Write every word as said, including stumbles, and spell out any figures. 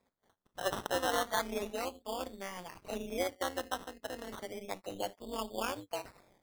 No lo cambié yo por nada. El líder cuando pasó por mi diría que ya tú no aguantas